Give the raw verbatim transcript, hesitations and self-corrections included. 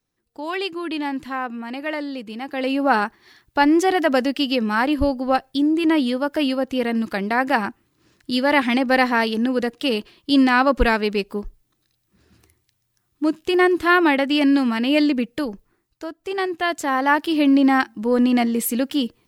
ಕೋಳಿಗೂಡಿನಂಥ ಮನೆಗಳಲ್ಲಿ ದಿನ ಕಳೆಯುವ, ಪಂಜರದ ಬದುಕಿಗೆ ಮಾರಿ ಹೋಗುವ ಇಂದಿನ ಯುವಕ ಯುವತಿಯರನ್ನು ಕಂಡಾಗ ಇವರ ಹಣೆಬರಹ ಎನ್ನುವುದಕ್ಕೆ ಇನ್ನಾವ ಪುರಾವೆ ಬೇಕು? ಮುತ್ತಿನಂಥ ಮಡದಿಯನ್ನು ಮನೆಯಲ್ಲಿ ಬಿಟ್ಟು ತೊತ್ತಿನಂಥ ಚಾಲಾಕಿ ಹೆಣ್ಣಿನ ಬೋನಿನಲ್ಲಿ ಸಿಲುಕಿ